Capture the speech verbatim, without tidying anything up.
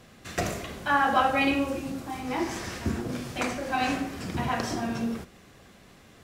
Uh, Bob Rainey will be playing next. Um, thanks for coming. I have some